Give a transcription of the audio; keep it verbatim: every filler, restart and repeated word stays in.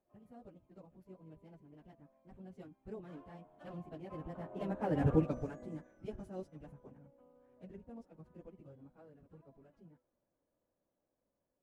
Realizado por el Instituto Confucio, Universidad Nacional de La Plata, la Fundación Pro Humana U T A E, la Municipalidad de La Plata y la Embajada de la República Popular China, días pasados en Plaza Juana. Entrevistamos al consejero político de la Embajada de la República Popular China,